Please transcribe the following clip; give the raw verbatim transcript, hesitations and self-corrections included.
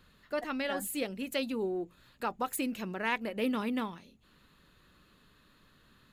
ก็ทำให้เราเสี่ยงที่จะอยู่กับวัคซีนเข็มแรกเนี่ยได้น้อยหน่อย